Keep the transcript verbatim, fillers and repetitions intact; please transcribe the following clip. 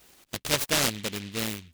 I pressed on, but in vain.